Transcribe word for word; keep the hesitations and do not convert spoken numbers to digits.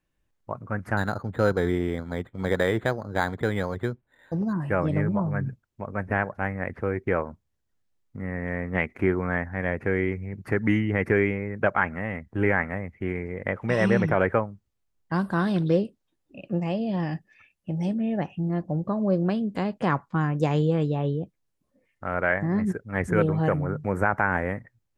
Bọn con trai nó không chơi, bởi vì mấy mấy cái đấy chắc bọn gái mới chơi nhiều ấy chứ. Đúng rồi, Kiểu dạ như đúng bọn con rồi. bọn con trai bọn anh lại chơi kiểu ờ, nhảy cừu này, hay là chơi chơi bi, hay chơi đập ảnh ấy, lừa ảnh ấy, thì em không biết em biết mấy trò À, đấy không? có có em biết. Em thấy à, em thấy mấy bạn à, cũng có nguyên mấy cái cọc à, dày là dày á. Ờ đấy, ngày đó, xưa ngày xưa nhiều đúng kiểu một, hình. một gia tài ấy.